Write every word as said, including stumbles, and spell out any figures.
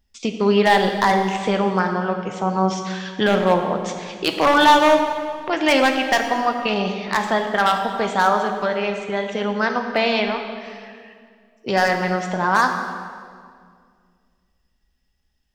sustituir al, al ser humano, lo que son los, los robots. Y por un lado, pues le iba a quitar como que hasta el trabajo pesado, se podría decir, al ser humano, pero iba a haber menos trabajo.